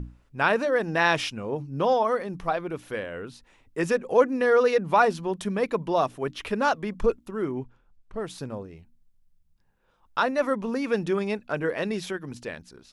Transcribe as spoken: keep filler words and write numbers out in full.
Neither in national nor in private affairs is it ordinarily advisable to make a bluff which cannot be put through personally. I never believe in doing it under any circumstances.